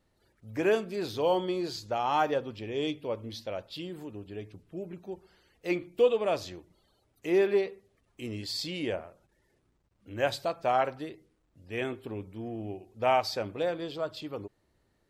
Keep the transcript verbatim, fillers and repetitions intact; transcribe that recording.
grandes homens da área do direito administrativo, do direito público, em todo o Brasil. Ele inicia, nesta tarde, dentro do, da Assembleia Legislativa,